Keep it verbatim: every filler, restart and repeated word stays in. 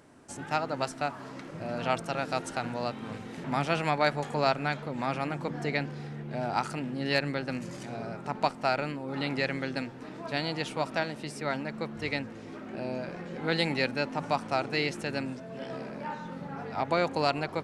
Тағы да басқа жарыстарға қатысқан болатынмын. Мағжан Жұмабаев оқуларына Мағжанның көптеген ақын нелерін білдім, таппақтарын, өлеңдерін білдім. Және де Шуақтайлин фестивалінде көптеген өлеңдерді, таппақтарды естідім. Абай оқуларында көп